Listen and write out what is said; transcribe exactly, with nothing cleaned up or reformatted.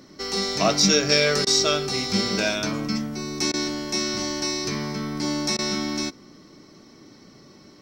Lots of hair and sun beating down.